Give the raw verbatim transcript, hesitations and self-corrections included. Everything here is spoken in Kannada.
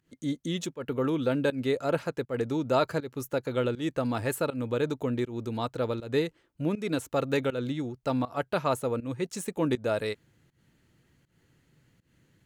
ಈ ಈಜುಪಟುಗಳು ಲಂಡನ್ಗೆ ಅರ್ಹತೆ ಪಡೆದು ದಾಖಲೆ ಪುಸ್ತಕಗಳಲ್ಲಿ ತಮ್ಮ ಹೆಸರನ್ನು ಬರೆದುಕೊಂಡಿರುವುದು ಮಾತ್ರವಲ್ಲದೆ ಮುಂದಿನ ಸ್ಪರ್ಧೆಗಳಲ್ಲಿಯೂ ತಮ್ಮ ಅಟ್ಟಹಾಸವನ್ನು ಹೆಚ್ಚಿಸಿಕೊಂಡಿದ್ದಾರೆ.